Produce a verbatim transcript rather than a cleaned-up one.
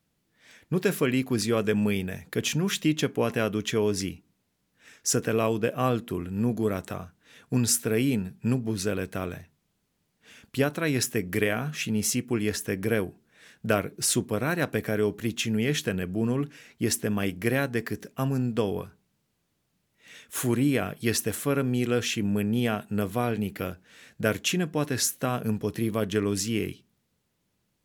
Nu te făli cu ziua de mâine, căci nu știi ce poate aduce o zi. Să te laude altul, nu gura ta, un străin, nu buzele tale. Piatra este grea și nisipul este greu, dar supărarea pe care o pricinuiește nebunul este mai grea decât amândouă. Furia este fără milă și mânia năvalnică, dar cine poate sta împotriva geloziei?